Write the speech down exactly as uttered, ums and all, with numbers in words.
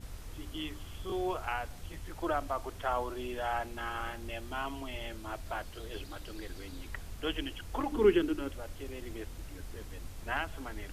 isu hatisi kuramba kutaurirana nemamwe mapato ezvematongerwo enyika. Ndo chinhu chikurukuru chandinoda kuti vateereri vestudio seven nhasi manheru